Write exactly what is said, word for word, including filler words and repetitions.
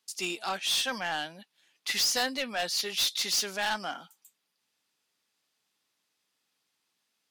the Ashraman to send a message to Savannah.